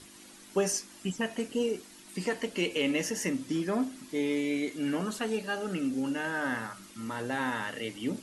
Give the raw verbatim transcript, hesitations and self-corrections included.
Pues fíjate que, fíjate que en ese sentido eh, no nos ha llegado ninguna mala review.